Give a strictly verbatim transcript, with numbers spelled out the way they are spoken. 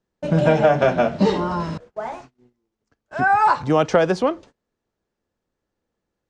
What? Do you want to try this one?